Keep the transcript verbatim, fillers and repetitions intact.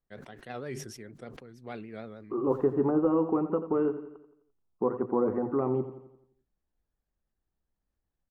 atacada y se sienta pues validada, ¿no? Lo que sí me he dado cuenta, pues, porque por ejemplo a mí